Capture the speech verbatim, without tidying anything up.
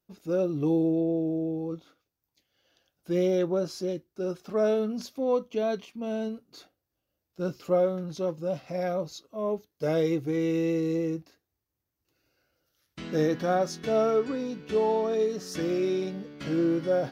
the Lord. There were set the thrones for judgment, the thrones of the house of David. Let us go rejoicing to the